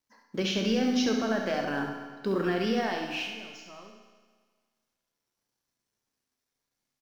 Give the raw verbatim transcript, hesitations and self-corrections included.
Deixaria en xopa la terra, tornaria a eixir el sol.